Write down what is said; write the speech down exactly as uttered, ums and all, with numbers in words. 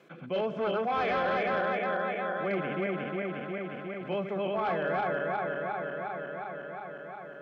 Both require waiting, waiting, waiting, waiting, waiting. Both require